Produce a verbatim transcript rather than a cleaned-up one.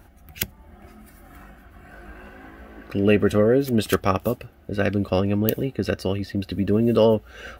Gleyber Torres, Mister Pop-Up, as I've been calling him lately, because that's all he seems to be doing. It all,